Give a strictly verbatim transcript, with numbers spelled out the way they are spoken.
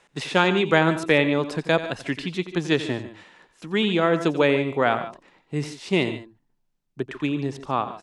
The shiny brown spaniel took up a strategic position, three yards away and growled, his chin between his paws.